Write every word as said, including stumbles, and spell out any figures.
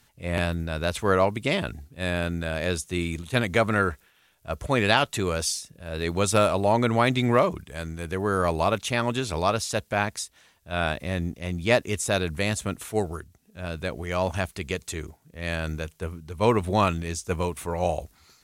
And uh, that's where it all began. And uh, as the lieutenant governor uh, pointed out to us, uh, it was a, a long and winding road. And there were a lot of challenges, a lot of setbacks. Uh, and, and yet it's that advancement forward uh, that we all have to get to. And that the, the vote of one is the vote for all.